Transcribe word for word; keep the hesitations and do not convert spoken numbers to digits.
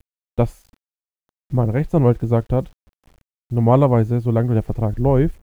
dass mein Rechtsanwalt gesagt hat, normalerweise, solange der Vertrag läuft,